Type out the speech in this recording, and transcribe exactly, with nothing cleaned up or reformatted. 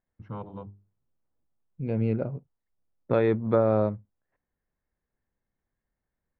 ان شاء الله. جميل أوي. طيب، آه،